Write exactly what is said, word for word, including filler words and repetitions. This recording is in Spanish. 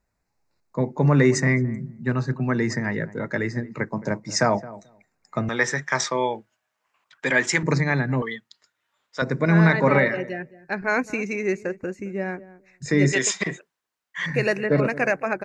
¿Cómo, cómo le dicen? Yo no sé cómo le dicen allá, pero acá le dicen recontrapisado. Cuando le haces caso, pero al cien por ciento a la novia. O sea, te ponen una Ah, ya, ya, correa. ya. Ajá, sí, sí, exacto, sí, ya. Sí, Ya, ya sí, te sí. entiendo. Que le, le pone Pero, una carrera para